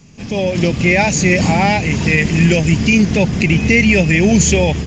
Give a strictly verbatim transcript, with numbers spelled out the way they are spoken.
Esto lo que hace a este, los distintos criterios de uso